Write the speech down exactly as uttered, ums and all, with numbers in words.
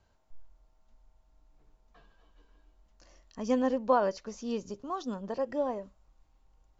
а я на рыбалочку съездить можно дорогая